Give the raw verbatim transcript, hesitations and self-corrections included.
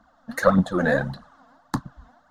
come to an end.